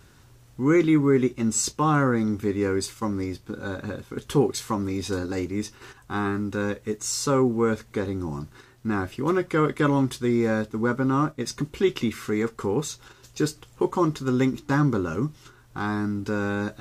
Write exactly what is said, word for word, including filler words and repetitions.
Really, really inspiring videos from these uh, talks from these uh, ladies, and uh, it's so worth getting on. Now, if you want to go get along to the uh, the webinar, it's completely free, of course. Just hook on to the link down below, and uh,